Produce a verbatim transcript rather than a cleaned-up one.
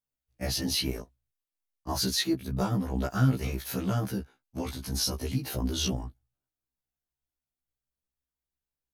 Essentieel. Als het schip de baan rond de aarde heeft verlaten, wordt het een satelliet van de zon.